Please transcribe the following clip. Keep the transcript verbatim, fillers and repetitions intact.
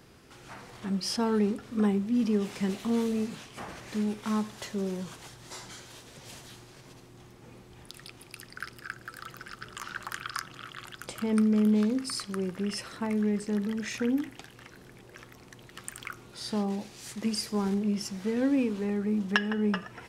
I'm sorry, my video can only do up to ten minutes with this high resolution. So this one is very, very, very